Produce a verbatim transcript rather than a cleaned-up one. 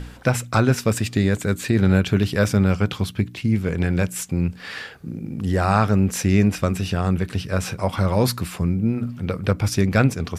Das alles, was ich dir jetzt erzähle, natürlich erst in der Retrospektive in den letzten Jahren, zehn, zwanzig Jahren wirklich erst auch herausgefunden. Da, da passieren ganz interessante